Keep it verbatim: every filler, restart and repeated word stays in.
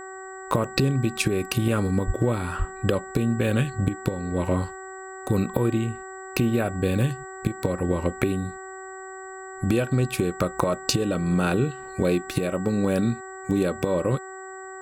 Kot tin bicwe ki yamo magwar dok piny bene bipong woko, kun odi ki yat bene bipoto woko piny. Biyak me cwe pa kot tye lamal wa i pyera bungwen wi aboro